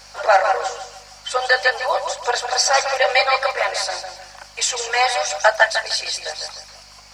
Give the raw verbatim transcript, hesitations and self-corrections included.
Per-los són detinguts per expressar lliurement el que pensen i sotmesos a atacs feixistes.